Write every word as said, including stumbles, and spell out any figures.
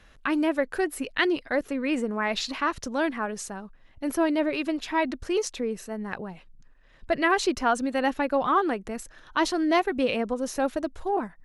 I never could see any earthly reason why I should have to learn how to sew, and so I never even tried to please Teresa in that way. But now she tells me that if I go on like this, I shall never be able to sew for the poor,